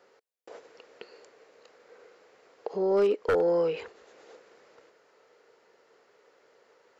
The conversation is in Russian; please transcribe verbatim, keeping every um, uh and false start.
ой ой